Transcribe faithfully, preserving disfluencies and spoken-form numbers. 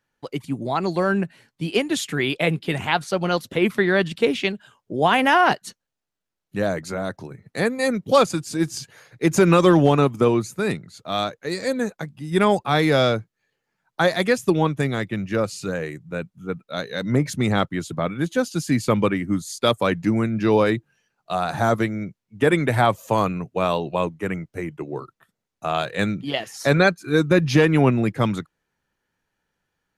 If you want to learn the industry and can have someone else pay for your education, why not? Yeah, exactly. And and plus it's it's it's another one of those things. Uh and uh, you know, I uh I, I guess the one thing I can just say that that I, it makes me happiest about it is just to see somebody whose stuff I do enjoy uh having getting to have fun while while getting paid to work. Uh and yes. And that's that genuinely comes